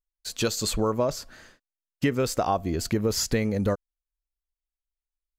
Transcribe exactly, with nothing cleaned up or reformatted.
just to swerve us, give us the obvious. Give us Sting and Dark.